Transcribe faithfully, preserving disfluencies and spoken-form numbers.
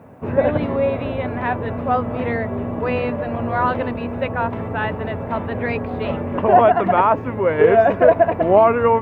Really wavy and have the twelve meter waves, and when we're all going to be sick off the sides, and it's called the Drake Shake. What, the massive waves? Yeah. Water over